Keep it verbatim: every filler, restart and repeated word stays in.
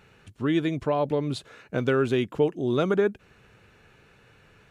breathing problems, and there is a, quote, limited